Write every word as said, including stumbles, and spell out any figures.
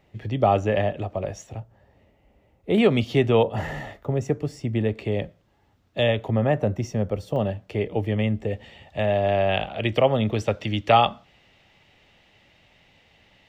di base è la palestra. E io mi chiedo come sia possibile che, eh, come me, tantissime persone che ovviamente eh, ritrovano in questa attività